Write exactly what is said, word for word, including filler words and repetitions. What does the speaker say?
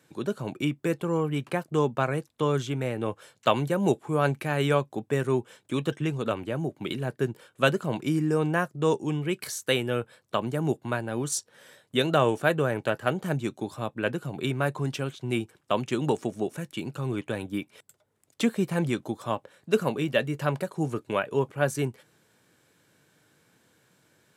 của Đức Hồng Y Pedro Ricardo Barreto Jimeno, Tổng giám mục Juan Cayo của Peru, Chủ tịch Liên hội đồng giám mục Mỹ Latin và Đức Hồng Y Leonardo Ulrich Steiner, Tổng giám mục Manaus. Dẫn đầu phái đoàn tòa thánh tham dự cuộc họp là Đức Hồng Y Michael Chesney, Tổng trưởng Bộ Phục vụ Phát triển Con người toàn diện. Trước khi tham dự cuộc họp, Đức Hồng Y đã đi thăm các khu vực ngoại ô Brazil